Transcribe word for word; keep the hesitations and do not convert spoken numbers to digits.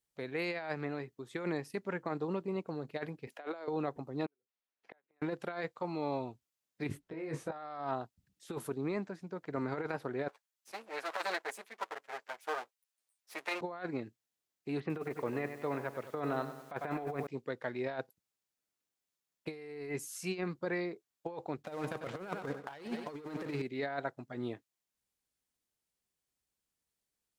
peleas, menos discusiones, sí, porque cuando uno tiene como que alguien que está al lado de uno acompañando, que al final le trae como tristeza, sufrimiento, siento que lo mejor es la soledad. Sí, en esos casos en específico porque estar solo. Si tengo a alguien y yo siento que conecto con esa persona, pasamos buen tiempo de calidad, que siempre puedo contar con esa persona, pues ahí obviamente elegiría la compañía.